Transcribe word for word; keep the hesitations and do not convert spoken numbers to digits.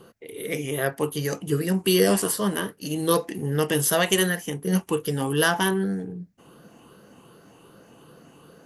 Eh, porque yo, yo vi un video de esa zona y no, no pensaba que eran argentinos porque no hablaban.